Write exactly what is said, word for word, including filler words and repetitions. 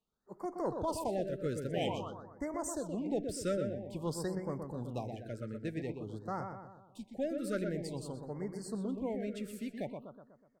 Cotô, posso falar outra coisa também? Tem uma segunda opção que você, enquanto convidado de casamento, deveria cogitar, que quando os alimentos não são comidos, isso muito provavelmente fica